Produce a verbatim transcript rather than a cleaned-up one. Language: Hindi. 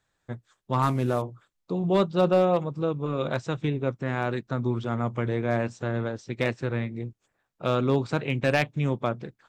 वहां मिलाओ। तो बहुत ज्यादा मतलब अ, ऐसा फील करते हैं यार, इतना दूर जाना पड़ेगा, ऐसा है वैसे कैसे रहेंगे। अ, लोग सर इंटरेक्ट नहीं हो पाते।